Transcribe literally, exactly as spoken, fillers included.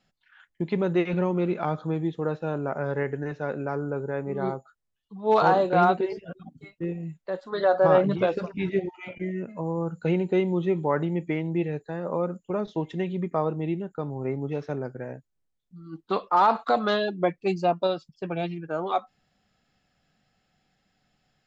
क्योंकि मैं देख रहा हूँ मेरी आंख में भी थोड़ा सा ला, रेडनेस, लाल लग रहा है मेरा हम्म, आंख। वो और आएगा, कहीं ना आप कहीं इस आपके मुझे, टच में ज्यादा हाँ रहेंगे तो ये सब ऐसा चीजें हो रही हैं, और कहीं ना कहीं मुझे बॉडी में पेन भी रहता है, और थोड़ा सोचने की भी पावर मेरी ना कम हो रही है, मुझे ऐसा लग रहा है। हम्म, तो आपका मैं बेटर एग्जांपल सबसे बढ़िया चीज बता रहा हूँ। आप